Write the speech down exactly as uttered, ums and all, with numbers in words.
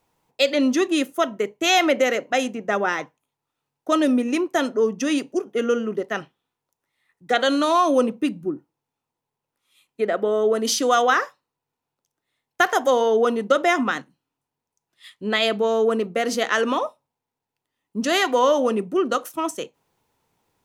eɗen jogii fodde temedere ɓaydi dawaaji kono mi limtan ɗo joyi ɓurɗe lollude tan. gaɗannowo woni pitbull, ɗiɗaɓo woni chiwawa, tataɓo woni doberman, nayeɓo woni berger allemand, joyeɓo woni bulldog français.